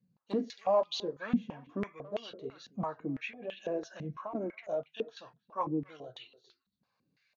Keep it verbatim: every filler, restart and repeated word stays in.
Its observation probabilities are computed as a product of pixel probabilities.